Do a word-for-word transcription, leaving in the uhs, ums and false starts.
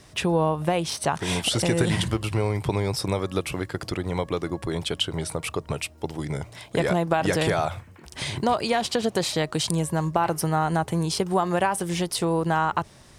czuło wejścia. Wszystkie te liczby brzmią imponująco nawet dla człowieka, który nie ma bladego pojęcia, czym jest na przykład mecz podwójny. Jak ja, najbardziej. Jak ja. No ja szczerze też się jakoś nie znam bardzo na, na tenisie. Byłam raz w życiu na